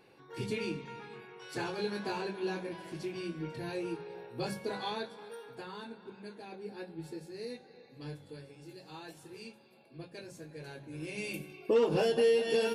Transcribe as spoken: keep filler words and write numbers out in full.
खिचड़ी, चावल में दाल मिलाकर खिचड़ी, मिठाई, वस्त्र, आज दान पुण्य का भी आज विशेष महत्व है। इसलिए आज श्री मकर संक्रांति है।